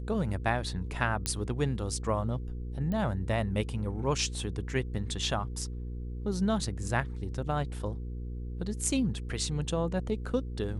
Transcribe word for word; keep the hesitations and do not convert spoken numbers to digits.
going about in cabs with the windows drawn up, and now and then making a rush through the drip into shops, was not exactly delightful, but it seemed pretty much all that they could do.